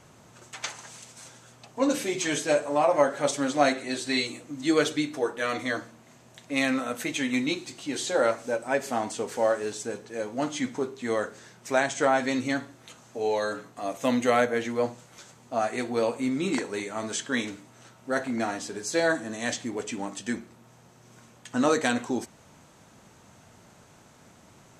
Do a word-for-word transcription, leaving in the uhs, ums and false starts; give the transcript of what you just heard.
One of the features that a lot of our customers like is the U S B port down here. And a feature unique to Kyocera that I've found so far is that uh, once you put your flash drive in here, or uh, thumb drive as you will, uh, it will immediately on the screen recognize that it's there and ask you what you want to do. Another kind of cool